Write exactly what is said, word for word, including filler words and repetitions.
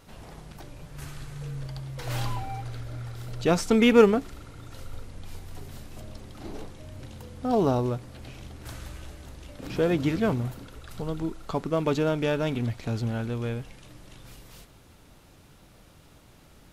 Justin Bieber mı? Allah Allah. Şu eve giriliyor mu? Ona bu kapıdan bacadan bir yerden girmek lazım herhalde bu eve.